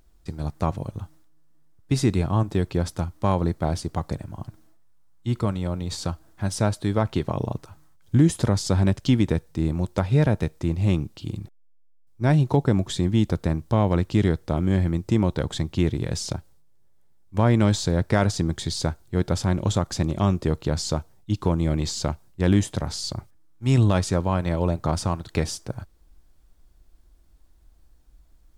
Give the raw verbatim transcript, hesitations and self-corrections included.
tavoilla. Pisidian Antiokiasta Paavali pääsi pakenemaan. Ikonionissa hän säästyi väkivallalta. Lystrassa hänet kivitettiin, mutta herätettiin henkiin. Näihin kokemuksiin viitaten Paavali kirjoittaa myöhemmin Timoteuksen kirjeessä: vainoissa ja kärsimyksissä, joita sain osakseni Antiokiassa, Ikonionissa ja Lystrassa. Millaisia vaineja olenkaan saanut kestää?